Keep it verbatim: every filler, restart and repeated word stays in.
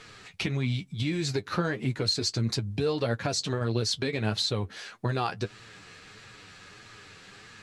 can we use the current ecosystem to build our customer list big enough so we're not